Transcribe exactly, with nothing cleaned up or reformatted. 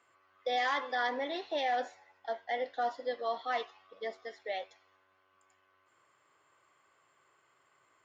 There are not many hills of any considerable height in this district.